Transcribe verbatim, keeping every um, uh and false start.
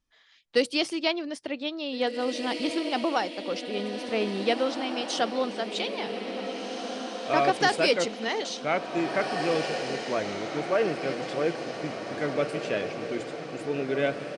То есть, если я не в настроении, я должна если у меня бывает такое, что я не в настроении, я должна иметь шаблон сообщения? Как А, то есть так, как автоответчик, знаешь? как ты как ты делаешь это в оффлайне? Вот в оффлайне как бы человек, ты ты как бы отвечаешь. Ну, то есть, условно говоря